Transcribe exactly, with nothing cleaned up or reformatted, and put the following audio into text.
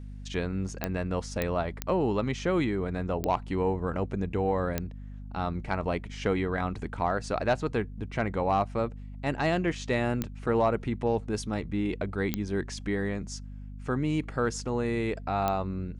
questions, and then they'll say like, oh, let me show you, and then they'll walk you over and open the door and um, kind of like show you around the car. So that's what they're, they're trying to go off of. And I understand for a lot of people this might be a great user experience. For me personally, um,